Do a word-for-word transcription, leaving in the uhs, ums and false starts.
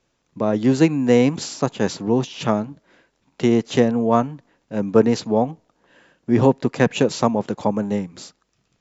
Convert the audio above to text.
By using names such as Rose Chan, Teh Cheang Wan and Bernice Wong, we hope to capture some of the common names.